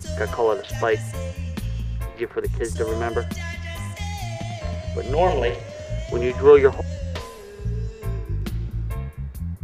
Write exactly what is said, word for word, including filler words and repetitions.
Gotta call it a spike. Easier for the kids to remember. But normally, when you drill your hole,